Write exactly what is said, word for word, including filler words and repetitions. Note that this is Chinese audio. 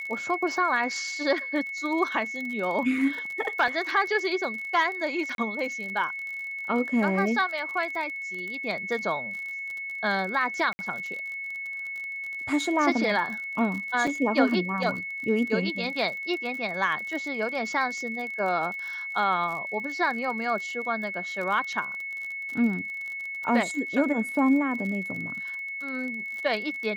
我说不上来是猪还是牛，反正它就是一种干的一种类型吧。OK， 然后它上面会再挤一点这种呃辣酱上去。它是辣的吗？吃起来，嗯，呃、吃起来会很辣吗？有一有一有一点点一点点辣，就是有点像是那个呃，我不知道你有没有吃过那个 sriracha。嗯，哦，是有点酸辣的那种吗？嗯，对，一点